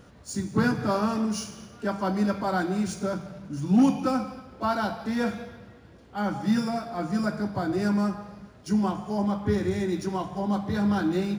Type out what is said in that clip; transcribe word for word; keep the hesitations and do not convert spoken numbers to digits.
cinquenta anos que a família paranista luta para ter a Vila, a Vila Campanema de uma forma perene, de uma forma permanente.